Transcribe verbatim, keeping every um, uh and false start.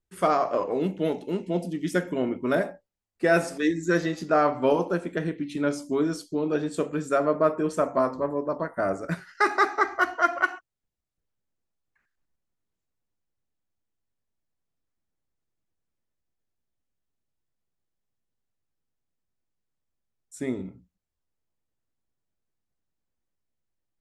fa- um ponto, um ponto de vista cômico, né? Que às vezes a gente dá a volta e fica repetindo as coisas quando a gente só precisava bater o sapato para voltar para casa. Sim.